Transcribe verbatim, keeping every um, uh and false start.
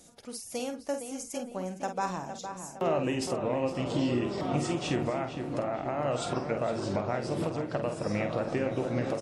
quatrocentas e cinquenta barragens. A lei estadual tem que incentivar, tá, as proprietárias das barragens a fazer o cadastramento, a ter a documentação